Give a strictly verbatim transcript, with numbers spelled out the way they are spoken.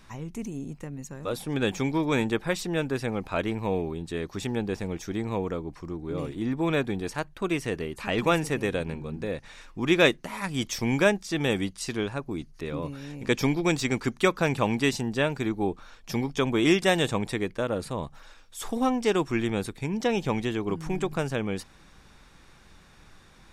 알들이 있다면서요? 맞습니다. 중국은 이제 팔십 년대생을 바링허우, 이제 구십 년대생을 주링허우라고 부르고요. 네. 일본에도 이제 사토리 세대, 달관 세대라는 건데 우리가 딱 이 중간쯤에 위치를 하고 있대요. 네. 그러니까 중국은 지금 급격한 경제 신장 그리고 중국 정부의 일자녀 정책에 따라서 소황제로 불리면서 굉장히 경제적으로 음. 풍족한 삶을